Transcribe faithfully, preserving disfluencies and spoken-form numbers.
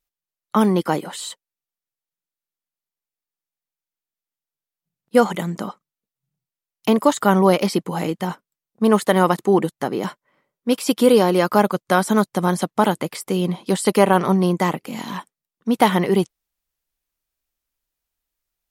Anni Kajos. Johdanto. En koskaan lue esipuheita. Minusta ne ovat puuduttavia. Miksi kirjailija karkottaa sanottavansa paratekstiin, jos se kerran on niin tärkeää? Mitä hän yrittää?